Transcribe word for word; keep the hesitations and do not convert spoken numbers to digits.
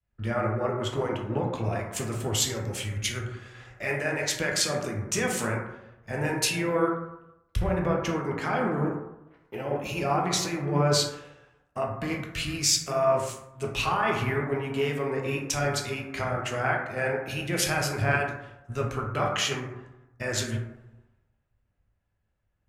down at what it was going to look like for the foreseeable future, and then expect something different. And then to your point about Jordan Kyrou, you know, he obviously was a big piece of the pie here when you gave him the eight times eight contract, and he just hasn't had the production as of